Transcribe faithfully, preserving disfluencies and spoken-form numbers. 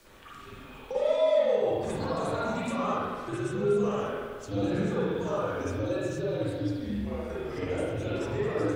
Oh! Das ist nur zwei. Das ist nur zwei. Das war letztes Jahr.